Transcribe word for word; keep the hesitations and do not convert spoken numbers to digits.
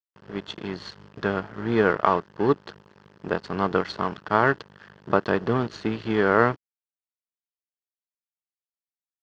which is the rear output. That's another sound card, but I don't see here